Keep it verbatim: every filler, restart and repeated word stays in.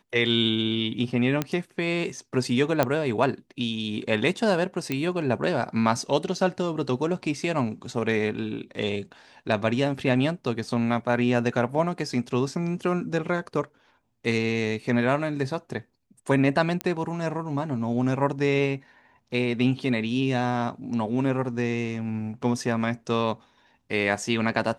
El ingeniero en jefe s- prosiguió con la prueba igual. Y el hecho de haber proseguido con la prueba, más otros saltos de protocolos que hicieron sobre el, eh, las varillas de enfriamiento, que son unas varillas de carbono que se introducen dentro del reactor, eh, generaron el desastre. Fue netamente por un error humano, no hubo un error de, eh, de ingeniería, no hubo un error de, mm, ¿cómo se llama esto? Eh, así, una catástrofe